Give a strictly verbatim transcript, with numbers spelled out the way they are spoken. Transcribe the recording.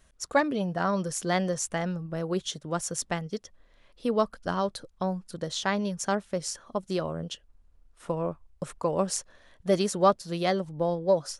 Scrambling down the slender stem by which it was suspended, he walked out onto the shining surface of the orange. For, of course, that is what the yellow ball was.